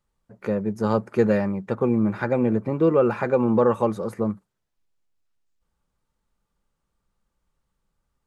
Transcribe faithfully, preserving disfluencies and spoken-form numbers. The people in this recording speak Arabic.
بيتزا هات كده يعني تاكل من حاجة من الاتنين دول ولا حاجة من بره خالص اصلا؟